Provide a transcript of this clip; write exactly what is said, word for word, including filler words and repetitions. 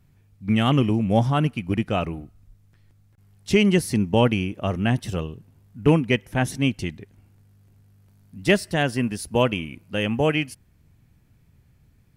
జ్ఞానులు మోహానికి గురికారు. Changes in body are natural. Don't get fascinated. Just as in this body the embodied